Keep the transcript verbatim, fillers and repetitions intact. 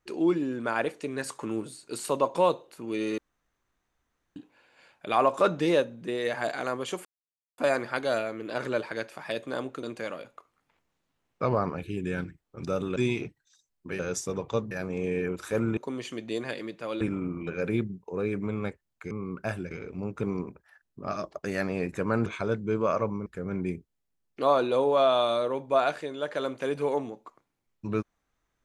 تقول معرفة الناس كنوز الصداقات والعلاقات ديت دي ح- انا بشوفها يعني حاجة من اغلى الحاجات في حياتنا. ممكن انت ايه رأيك؟ طبعا اكيد يعني ده ال- دي الصداقات يعني بتخلي تكون مش مدينها قيمتها ولا؟ الغريب قريب منك من اهلك ممكن. آه، يعني كمان الحالات بيبقى اقرب من كمان دي. اه اللي هو رب اخ لك لم تلده امك.